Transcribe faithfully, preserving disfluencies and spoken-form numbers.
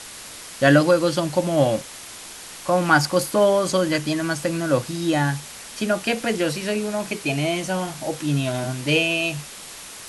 Ya los juegos son como, como más costosos, ya tienen más tecnología. Sino que pues yo sí soy uno que tiene esa opinión de,